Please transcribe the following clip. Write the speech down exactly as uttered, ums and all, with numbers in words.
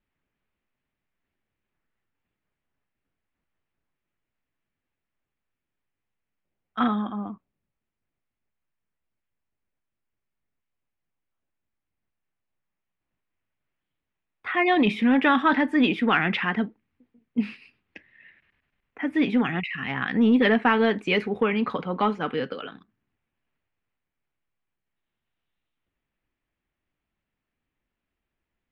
哦哦。他要你学生账号，他自己去网上查，他他自己去网上查呀。你给他发个截图，或者你口头告诉他不就得了吗？